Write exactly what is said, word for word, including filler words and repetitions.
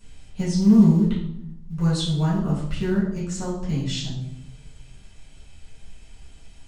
His mood was one of pure exaltation.